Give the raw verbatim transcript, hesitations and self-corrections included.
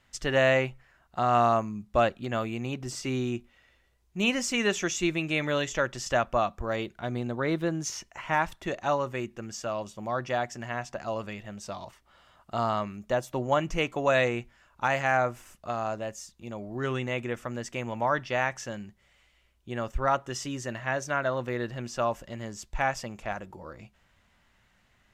today. Um, but, you know, you need to see need to see this receiving game really start to step up, right? I mean, the Ravens have to elevate themselves. Lamar Jackson has to elevate himself. Um, that's the one takeaway I have uh, that's, you know, really negative from this game. Lamar Jackson, you know, throughout the season has not elevated himself in his passing category.